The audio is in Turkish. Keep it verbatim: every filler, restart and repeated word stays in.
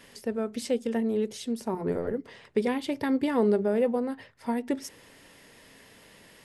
İşte böyle bir şekilde hani iletişim sağlıyorum. Ve gerçekten bir anda böyle bana farklı bir